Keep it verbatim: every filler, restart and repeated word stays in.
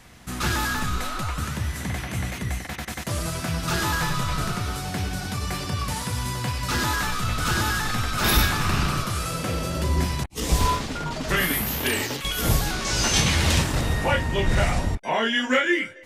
Training stage. Fight locale. Are you ready?